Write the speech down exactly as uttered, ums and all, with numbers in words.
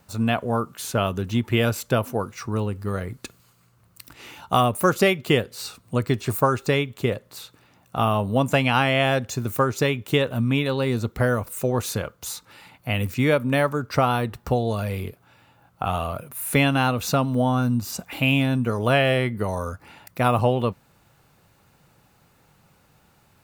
networks. Uh, the G P S stuff works really great. Uh, first aid kits. Look at your first aid kits. Uh, one thing I add to the first aid kit immediately is a pair of forceps. And if you have never tried to pull a uh, fin out of someone's hand or leg, or got a hold of